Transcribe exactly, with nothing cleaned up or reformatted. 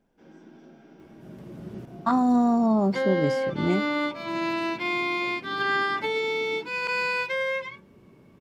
ああ、そうですよね。